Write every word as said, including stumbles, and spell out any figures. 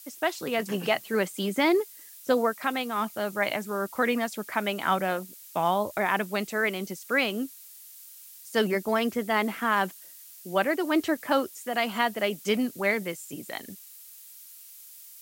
especially as we get through a season. So we're coming off of, right, as we're recording this, we're coming out of fall or out of winter and into spring. So you're going to then have, what are the winter coats that I had that I didn't wear this season?